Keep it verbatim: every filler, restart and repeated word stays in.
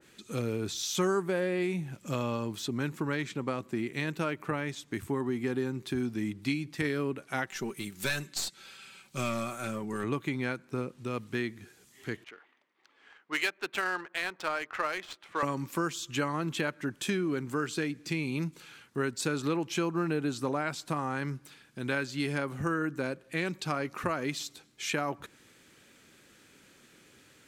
a survey of some information about the Antichrist before we get into the detailed actual events. Uh, uh, we're looking at the, the big picture. We get the term Antichrist from First John chapter two and verse eighteen, where it says, "Little children, it is the last time, and as ye have heard that Antichrist shall come."